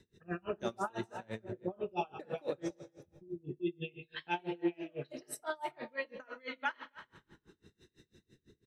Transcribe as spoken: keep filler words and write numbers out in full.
Comes to the side. It just felt like I read that really bad.